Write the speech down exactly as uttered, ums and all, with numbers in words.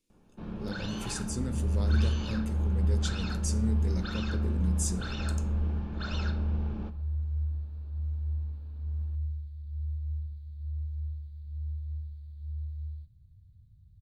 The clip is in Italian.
La manifestazione fu valida anche come decima edizione della Coppa delle Nazioni.